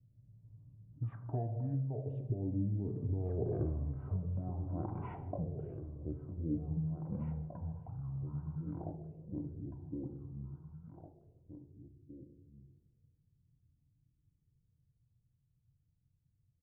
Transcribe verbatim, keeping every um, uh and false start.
It's probably not smiling right now and she's in very school of